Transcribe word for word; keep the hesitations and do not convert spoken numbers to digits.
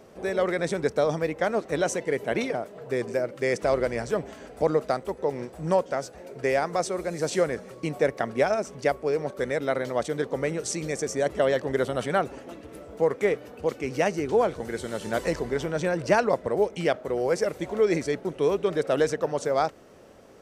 De la Organización de Estados Americanos es la secretaría de, de, de esta organización. Por lo tanto, con notas de ambas organizaciones intercambiadas ya podemos tener la renovación del convenio sin necesidad que vaya al Congreso Nacional. ¿Por qué? Porque ya llegó al Congreso Nacional, el Congreso Nacional ya lo aprobó y aprobó ese artículo dieciséis punto dos donde establece cómo se va